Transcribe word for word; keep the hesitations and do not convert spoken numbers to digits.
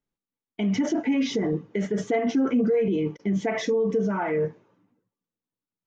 Anticipation is the central ingredient in sexual desire.